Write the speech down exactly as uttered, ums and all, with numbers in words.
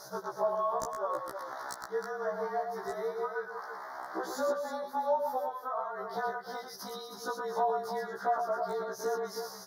To the fall, give them a hand today. We're so thankful for our Encounter Kids team, so many volunteers across our campus every